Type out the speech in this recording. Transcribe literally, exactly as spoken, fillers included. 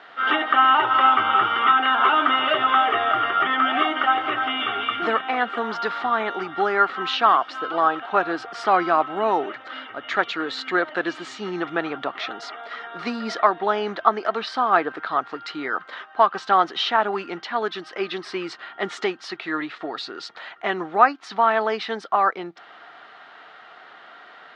Their anthems defiantly blare from shops that line Quetta's Saryab Road, a treacherous strip that is the scene of many abductions. These are blamed on the other side of the conflict here, Pakistan's shadowy intelligence agencies and state security forces. And rights violations are in...